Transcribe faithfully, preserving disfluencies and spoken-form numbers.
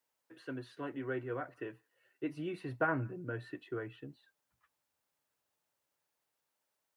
gypsum is slightly radioactive, its use is banned in most situations.